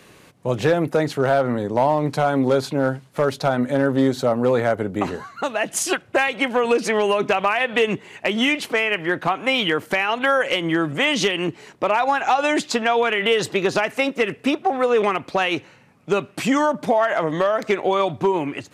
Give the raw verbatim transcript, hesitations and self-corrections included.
Well, Jim, thanks for having me. Long-time listener, first-time interview, so I'm really happy to be here. That's, thank you for listening for a long time. I have been a huge fan of your company, your founder, and your vision, but I want others to know what it is, because I think that if people really want to play the pure part of American oil boom, it's